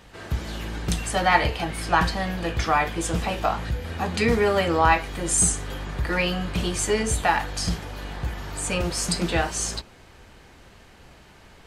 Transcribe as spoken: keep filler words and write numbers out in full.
so that it can flatten the dried piece of paper. I do really like this green pieces that seems to just